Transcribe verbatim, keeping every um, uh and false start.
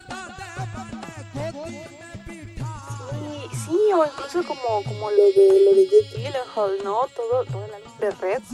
Sí, o incluso como, como lo de lo de Jake Gyllenhaal, ¿no? Todo, toda la de Red.